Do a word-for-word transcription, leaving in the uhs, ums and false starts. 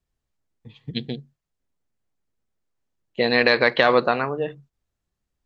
Canada का क्या बताना मुझे।